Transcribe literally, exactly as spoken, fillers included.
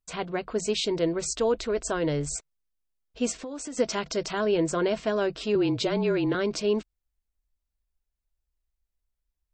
had requisitioned and restored to its owners. His forces attacked Italians on F L O Q in January nineteen